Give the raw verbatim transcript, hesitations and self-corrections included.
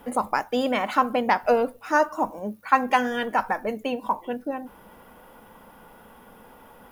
เป็นสองปาร์ตี้แม้ทำเป็นแบบเออภาคของทางการกับแบบเป็นธีมของเพื่อนๆ